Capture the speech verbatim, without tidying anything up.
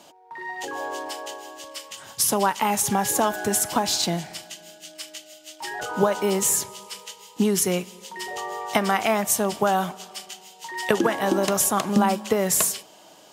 So I asked myself this question: what is music? And my answer, well, it went a little something like this.